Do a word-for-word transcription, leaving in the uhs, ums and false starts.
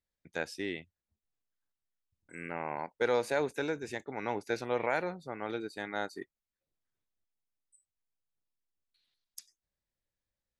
Así. No, pero o sea, ¿ustedes les decían como no, ustedes son los raros o no les decían nada así?